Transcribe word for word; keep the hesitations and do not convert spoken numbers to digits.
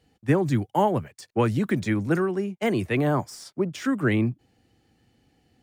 They'll do all of it, while you can do literally anything else. With TruGreen,